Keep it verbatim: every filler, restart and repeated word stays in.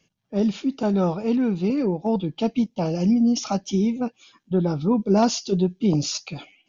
Elle fut alors élevée au rang de capitale administrative de la voblast de Pinsk.